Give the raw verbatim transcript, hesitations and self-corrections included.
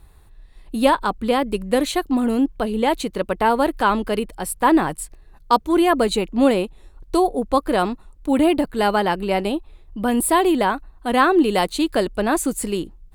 या आपल्या दिग्दर्शक म्हणून पहिल्या चित्रपटावर काम करीत असतानाच, अपुऱ्या बजेटमुळे तो उपक्रम पुढे ढकलावा लागल्याने भन्साळीला राम लीलाची कल्पना सुचली.